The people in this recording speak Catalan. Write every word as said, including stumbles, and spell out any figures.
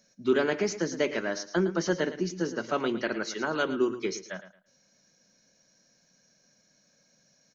Durant aquestes dècades han passat artistes de fama internacional amb l'orquestra.